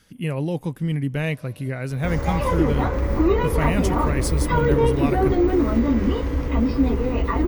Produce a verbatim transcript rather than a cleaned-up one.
you know, a local community bank like you guys, and having come through the, the financial crisis when there was a lot of...